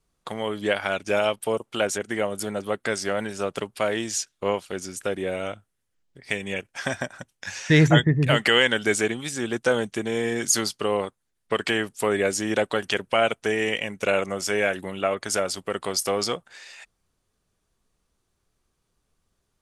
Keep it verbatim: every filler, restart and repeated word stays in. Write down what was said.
como viajar ya por placer, digamos, de unas vacaciones a otro país. Uf, eso estaría genial. Sí, sí, sí, Aunque, sí, sí. aunque bueno, el de ser invisible también tiene sus pros, porque podrías ir a cualquier parte, entrar, no sé, a algún lado que sea súper costoso